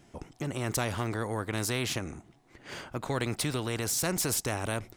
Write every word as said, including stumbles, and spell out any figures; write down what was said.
an anti-hunger organization. According to the latest census data,